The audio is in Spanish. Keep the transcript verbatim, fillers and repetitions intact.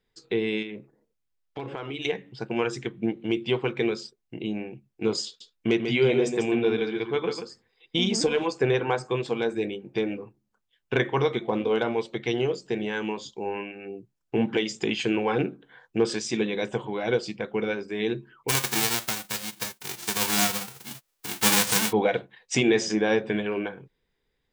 eh, por familia, o sea, como ahora sí que mi mi tío fue el que nos, in- nos metió en este mundo de los videojuegos y Ujú. solemos tener más consolas de Nintendo. Recuerdo que cuando éramos pequeños teníamos un, un PlayStation One, no sé si lo llegaste a jugar o si te acuerdas de él, uno que tenía una pantallita que se doblaba y podías ahí jugar sin necesidad de tener una.